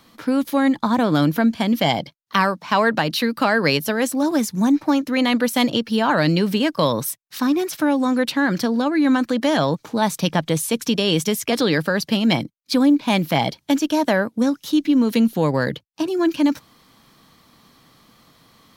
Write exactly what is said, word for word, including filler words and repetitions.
Approved for an auto loan from PenFed. Our Powered by True Car rates are as low as one point three nine percent A P R on new vehicles. Finance for a longer term to lower your monthly bill, plus take up to sixty days to schedule your first payment. Join PenFed, and together, we'll keep you moving forward. Anyone can apply.